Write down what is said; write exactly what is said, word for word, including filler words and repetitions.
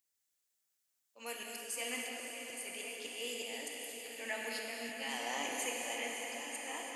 Como lo socialmente correcto sería que ellas fueran una mujer abnegada y se quedara en su casa